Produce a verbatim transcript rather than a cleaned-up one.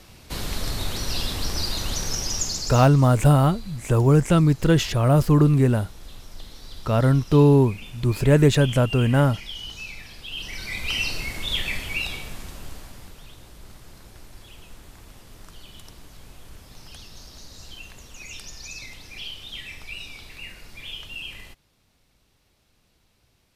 काल माझा जवळचा मित्र शाळा सोडून गेला, कारण तो दुसऱ्या देशात जातोय ना.